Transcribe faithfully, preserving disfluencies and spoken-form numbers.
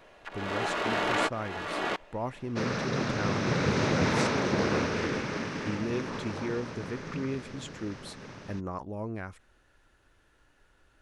The rescued Crusaders brought him into the town of He lived to hear of the victory of his troops, and not long after